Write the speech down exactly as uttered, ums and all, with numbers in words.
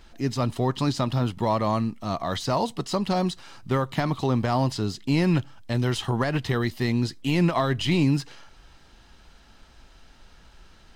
It's unfortunately sometimes brought on uh, ourselves, but sometimes there are chemical imbalances in, and there's hereditary things in our genes